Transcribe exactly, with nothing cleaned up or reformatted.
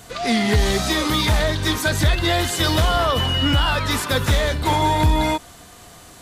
Едем, едем в соседнее село на дискотеку.